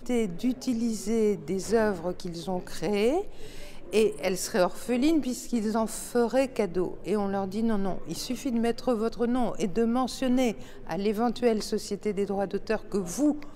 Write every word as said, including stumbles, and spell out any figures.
D'utiliser des œuvres qu'ils ont créées et elles seraient orphelines puisqu'ils en feraient cadeau. Et on leur dit non, non, il suffit de mettre votre nom et de mentionner à l'éventuelle société des droits d'auteur que vous,